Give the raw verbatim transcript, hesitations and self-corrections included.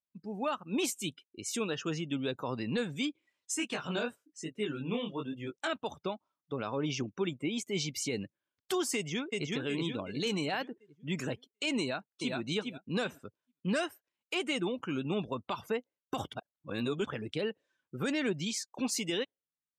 pouvoir mystique. Et si on a choisi de lui accorder neuf vies, c'est car neuf, c'était le nombre de dieux importants dans la religion polythéiste égyptienne. Tous ces dieux étaient réunis dans l'Énéade, du grec Énéa, qui veut dire neuf. neuf était donc le nombre parfait porteur, après lequel venait le dix, considéré